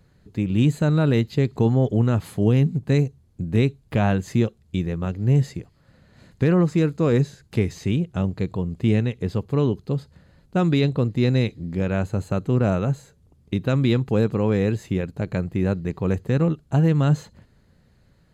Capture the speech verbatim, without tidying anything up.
utilizan la leche como una fuente de calcio y de magnesio. Pero lo cierto es que sí, aunque contiene esos productos, también contiene grasas saturadas y también puede proveer cierta cantidad de colesterol. Además,